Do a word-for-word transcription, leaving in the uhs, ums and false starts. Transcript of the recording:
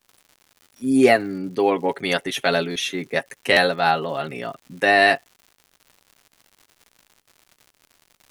ilyen dolgok miatt is felelősséget kell vállalnia, de